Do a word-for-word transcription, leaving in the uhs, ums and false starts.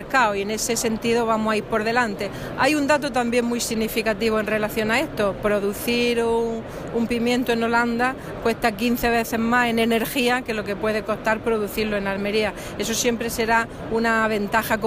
Y en ese sentido vamos a ir por delante. Hay un dato también muy significativo en relación a esto: producir un, un pimiento en Holanda cuesta quince veces más en energía que lo que puede costar producirlo en Almería. Eso siempre será una ventaja